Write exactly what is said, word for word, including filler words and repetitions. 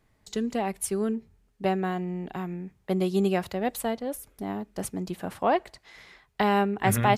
bestimmte Aktion, wenn man, ähm, wenn derjenige auf der Website ist, ja, dass man die verfolgt. Ähm, als mhm.